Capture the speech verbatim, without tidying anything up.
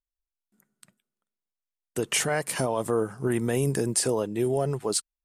The track, however, remained until a new one was